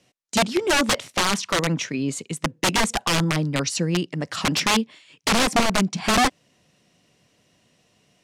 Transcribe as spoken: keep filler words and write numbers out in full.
Did you know that Fast Growing Trees is the biggest online nursery in the country? It has more than ten